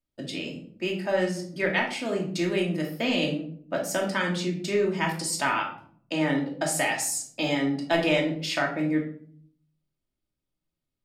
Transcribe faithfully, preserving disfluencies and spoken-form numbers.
because you're actually doing the thing, but sometimes you do have to stop and assess and again sharpen your